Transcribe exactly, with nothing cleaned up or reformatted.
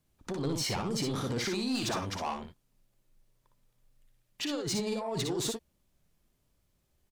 不能强行和他睡一张床。这些要求虽